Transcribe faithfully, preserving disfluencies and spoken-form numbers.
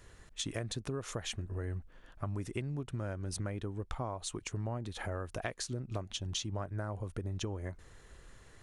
She entered the refreshment room, and with inward murmurs made a repast which reminded her of the excellent luncheon she might now have been enjoying.